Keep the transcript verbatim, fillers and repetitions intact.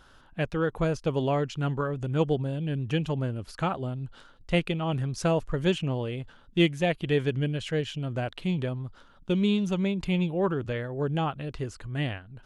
At the request of a large number of the noblemen and gentlemen of Scotland, taken on himself provisionally the executive administration of that kingdom, the means of maintaining order there were not at his command.